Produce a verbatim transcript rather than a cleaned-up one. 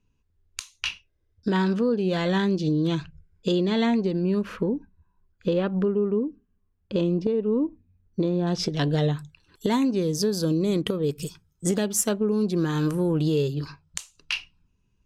Manvuuli ya langi nnya. Erina langi emmyufu, eya bbululu, enjeru n'eya kiragala. Langi ezo zonna entobeke zirabisa bulungi manvuuli eyo.